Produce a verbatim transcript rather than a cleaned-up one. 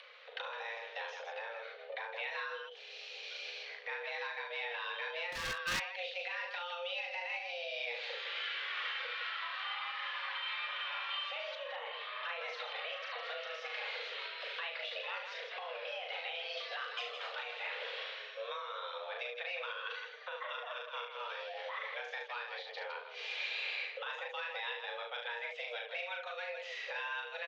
Ya se benar. Gabriela. Gabriela, Gabriela, Gabriela. Ai câștigat o mie de lei. Felicitări! Ai descoperit cuvântul secret. Ai câștigat o mie de lei la Europa F M. Mamă, din prima. Nu se poate așa ceva. Nu se poate, altfel mă contrazic singur. Primul cuvânt, uh,